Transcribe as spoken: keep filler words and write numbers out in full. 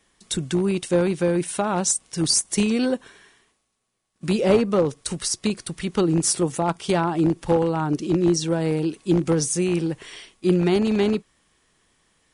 to do it very, very fast, to still be able to speak to people in Slovakia, in Poland, in Israel, in Brazil, in many, many